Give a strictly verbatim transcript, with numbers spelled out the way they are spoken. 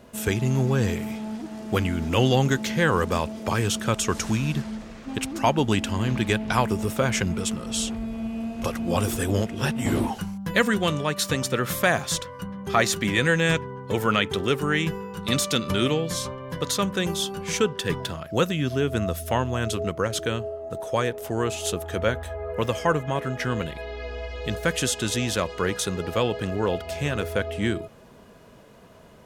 fading away. When you no longer care about bias cuts or tweed, it's probably time to get out of the fashion business. But what if they won't let you? Everyone likes things that are fast. High-speed internet, overnight delivery, instant noodles. But some things should take time. Whether you live in the farmlands of Nebraska, the quiet forests of Quebec, or the heart of modern Germany, infectious disease outbreaks in the developing world can affect you.